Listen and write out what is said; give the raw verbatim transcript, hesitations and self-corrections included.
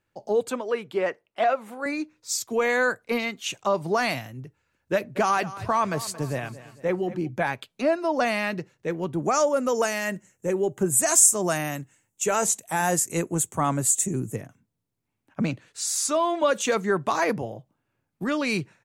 ultimately get every square inch of land that God, God promised, promised to them. them. They will be back in the land. They will dwell in the land. They will possess the land just as it was promised to them. I mean, so much of your Bible really